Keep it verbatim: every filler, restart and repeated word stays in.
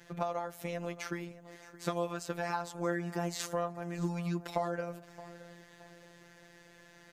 about our family tree. Some of us have asked, where are you guys from? I mean, who are you part of?